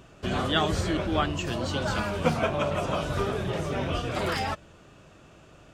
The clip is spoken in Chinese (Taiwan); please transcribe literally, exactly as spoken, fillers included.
钥匙不安全性相关。